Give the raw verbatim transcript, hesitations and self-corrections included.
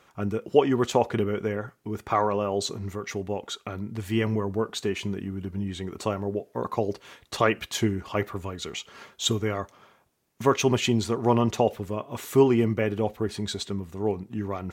And that what you were talking about there with Parallels and VirtualBox and the VMware workstation that you would have been using at the time are what are called Type two hypervisors. So they are virtual machines that run on top of a, a fully embedded operating system of their own. You ran